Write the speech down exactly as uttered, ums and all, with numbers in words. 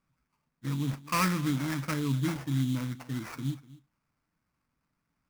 It was part of his anti-obesity medication.